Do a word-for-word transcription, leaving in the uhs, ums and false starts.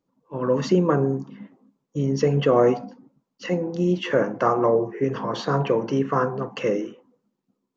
何老師問現正在青衣長達路勸學生早啲返屋企